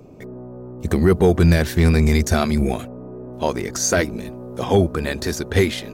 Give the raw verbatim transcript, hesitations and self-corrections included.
You can rip open that feeling anytime you want. All the excitement, the hope and anticipation,